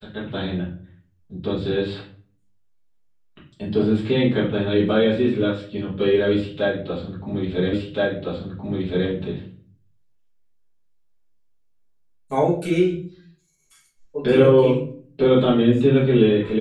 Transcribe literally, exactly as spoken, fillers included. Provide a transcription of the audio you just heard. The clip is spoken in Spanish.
a Cartagena. Entonces, entonces que en Cartagena hay varias islas que uno puede ir a visitar y todas son como diferentes, y todas son como diferentes. Ah, ok, ok, ok. Pero, pero también entiendo que le, que